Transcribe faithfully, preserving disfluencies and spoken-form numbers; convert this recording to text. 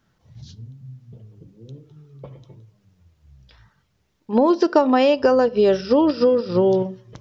музыка в моей голове жу жу жу